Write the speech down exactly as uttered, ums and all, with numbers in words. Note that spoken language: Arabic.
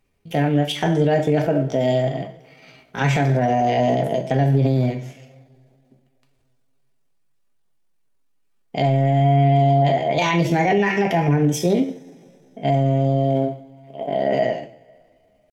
تمام، مفيش حد دلوقتي بياخد آه، عشر آه، تلاف جنيه. آه، يعني في مجالنا احنا كمهندسين، آه، آه،